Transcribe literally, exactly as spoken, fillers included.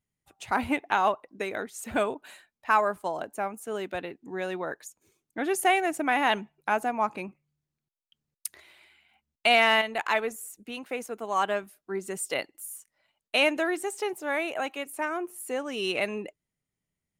Try it out. They are so powerful. It sounds silly, but it really works. I was just saying this in my head as I'm walking. And I was being faced with a lot of resistance. And the resistance, right? Like, it sounds silly. And